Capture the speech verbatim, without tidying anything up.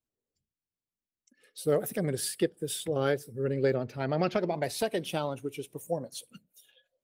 So I think I'm going to skip this slide since we're running late on time. I'm going to talk about my second challenge, which is performance.